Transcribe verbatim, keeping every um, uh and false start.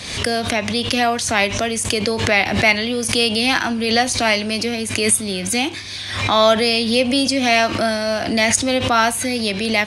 Fabric है और side पर इसके दो पैनल यूज़ किए गए हैं। अम्ब्रेला स्टाइल में जो है इसके स्लीव्स हैं। और ये भी जो है नेक्स्ट मेरे पास है, ये भी लेफ्ट